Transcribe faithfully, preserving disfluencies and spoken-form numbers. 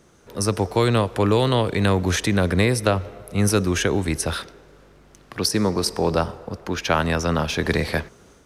za pokojno Polono in Avguština Gnezda in za duše v Vicah. Prosimo Gospoda odpuščanja za naše grehe.